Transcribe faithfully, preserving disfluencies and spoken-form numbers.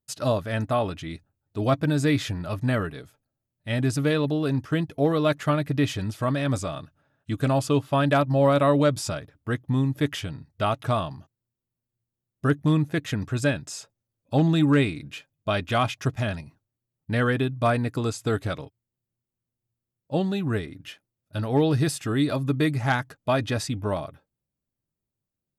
of Anthology, The Weaponization of Narrative, and is available in print or electronic editions from Amazon. You can also find out more at our website, brick moon fiction dot com. Brick Moon Fiction presents Only Rage by Josh Trapani, narrated by Nicholas Thurkettle. Only Rage, an oral history of The Big Hack by Jesse Broad.